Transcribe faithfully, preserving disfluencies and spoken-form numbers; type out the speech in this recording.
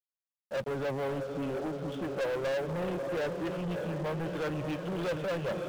Après avoir été repoussé par l'armée, qui a fini qui m'a neutralisé tout l'assaillant.